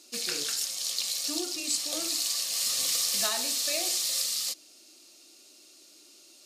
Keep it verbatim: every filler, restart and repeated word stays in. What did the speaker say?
Two teaspoons garlic paste.